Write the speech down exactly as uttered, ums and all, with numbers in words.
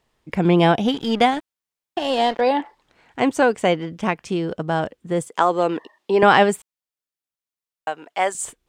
coming out. Hey, Ida. Hey, Andrea. I'm so excited to talk to you about this album. You know, I was, um, as